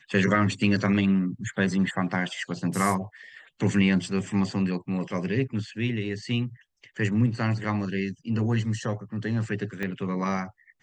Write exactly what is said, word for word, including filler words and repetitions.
Sérgio Ramos tinha também uns pezinhos fantásticos para a central, provenientes da formação dele como lateral direito, no Sevilha e assim. Fez muitos anos de Real Madrid. Ainda hoje me choca que não tenha feito a carreira toda lá.